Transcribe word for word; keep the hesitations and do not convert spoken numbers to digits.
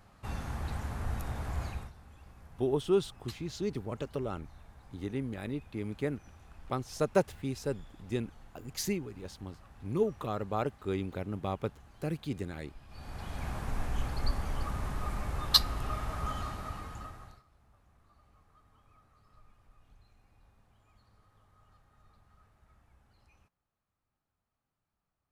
بہٕ اوسُس خوشی سۭتۍ وۄٹہٕ تُلان ییٚلہ میانہ ٹیمہ كین پنٔژستتھ فی صد دِن أکسٕے ؤریس منٛز نوٚو کارٕبار قٲیم کرنہٕ باپتھ ترقی دنہٕ آیہ